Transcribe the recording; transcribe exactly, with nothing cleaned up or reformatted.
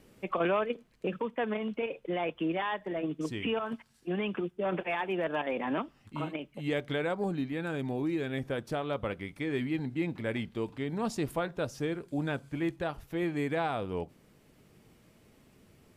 de colores, es justamente la equidad, la inclusión, sí, y una inclusión real y verdadera, ¿no? Con y, y aclaramos, Liliana, de movida en esta charla, para que quede bien, bien clarito, que no hace falta ser un atleta federado.